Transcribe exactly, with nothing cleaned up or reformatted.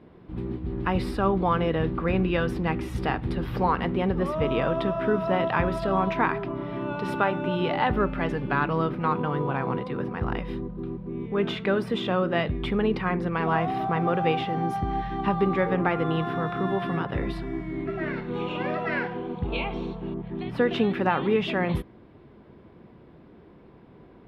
I so wanted a grandiose next step to flaunt at the end of this video to prove that I was still on track, despite the ever-present battle of not knowing what I want to do with my life. Which goes to show that too many times in my life, my motivations have been driven by the need for approval from others. Yes. Searching for that reassurance